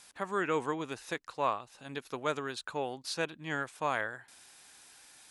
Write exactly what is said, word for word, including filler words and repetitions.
Cover it over with a thick cloth, and if the weather is cold, set it near a fire.